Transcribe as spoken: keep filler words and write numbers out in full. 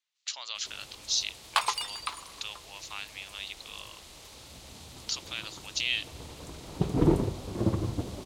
创造出来的东西，比如说德国发明了一个特快的火箭。